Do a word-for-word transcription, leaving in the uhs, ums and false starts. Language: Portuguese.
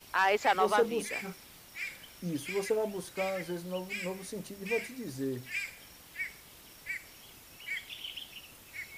Ah, essa é a nova você vida. Busca... Isso, você vai buscar, às vezes, novo, novo sentido. E vou te dizer,